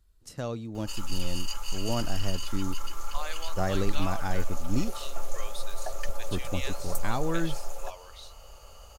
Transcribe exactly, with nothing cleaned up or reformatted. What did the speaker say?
Tell you once again, for one, I had to dilate my eyes with bleach for twenty-four hours.